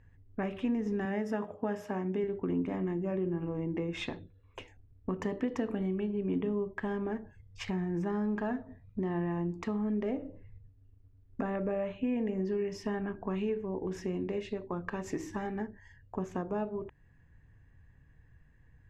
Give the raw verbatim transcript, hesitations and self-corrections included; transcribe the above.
lakini zinaweza kuwa saa mbili kulingana na gari unaloendesha. Utapita kwenye miji midogo kama Chanzanga na Lantonde. Barabara hii ni nzuri sana, kwa hivyo usiendeshe kwa kasi sana kwa sababu